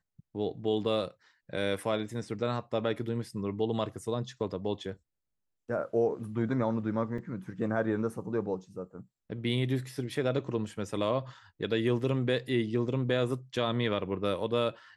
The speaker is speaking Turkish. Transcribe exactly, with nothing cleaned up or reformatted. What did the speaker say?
Bol, Bol'da e, faaliyetini sürdüren, hatta belki duymuşsundur, Bolu markası olan çikolata Bolça. Ya o duydum ya, onu duymak mümkün mü? Türkiye'nin her yerinde satılıyor bolça zaten. bin yedi yüz küsur bir şeylerde kurulmuş mesela o. Ya da Yıldırım Be e, Yıldırım Beyazıt Camii var burada. O da